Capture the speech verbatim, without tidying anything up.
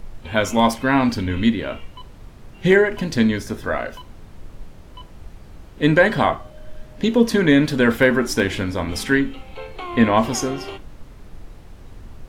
has lost ground to new media. Here it continues to thrive. In Bangkok, people tune in to their favorite stations on the street, in offices,